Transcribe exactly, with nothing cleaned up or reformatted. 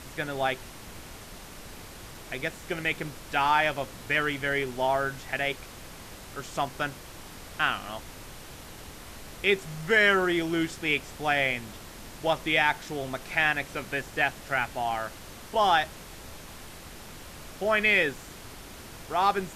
He's gonna, like... I guess it's gonna make him die of a very, very large headache. Or something. I don't know. It's very loosely explained what the actual mechanics of this death trap are. But... point is, Robin's